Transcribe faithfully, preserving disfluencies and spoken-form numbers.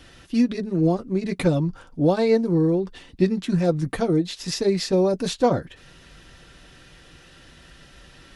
If you didn't want me to come, why in the world didn't you have the courage to say so at the start?